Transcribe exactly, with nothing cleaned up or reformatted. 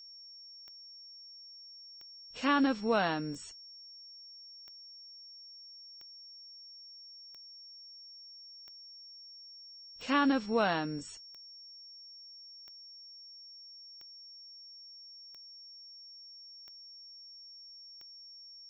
Can of worms. Can of worms.